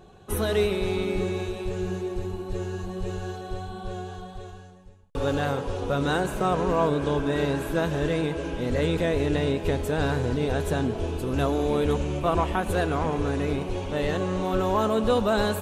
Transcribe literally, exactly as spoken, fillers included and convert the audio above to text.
فما الروض بالزهر إليك إليك تهنئة تلون فرحة العمر فينمو الورد بس